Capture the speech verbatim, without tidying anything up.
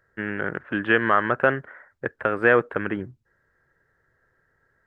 في الجيم عامة، التغذية والتمرين.